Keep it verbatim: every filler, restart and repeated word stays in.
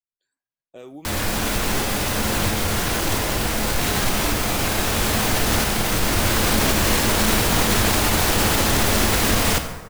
A woman.